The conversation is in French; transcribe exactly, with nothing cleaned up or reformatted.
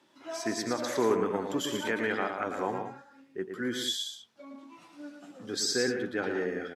Ces smartphones ont tous une caméra avant et plus de celle de derrière.